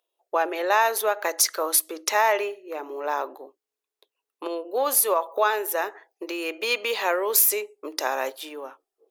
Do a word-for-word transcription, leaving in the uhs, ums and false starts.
wamelazwa katika hospitali ya Mulago. Muuguzi wa kwanza ndiye bibi harusi mtarajiwa.